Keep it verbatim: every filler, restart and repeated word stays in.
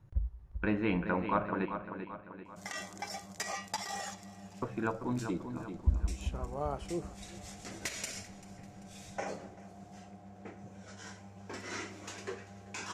Presenta un corpo elettrico, profilo appuntito. Shabash.